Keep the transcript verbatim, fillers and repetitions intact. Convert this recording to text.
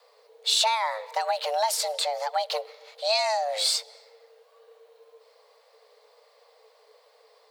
share, that we can listen to, that we can use.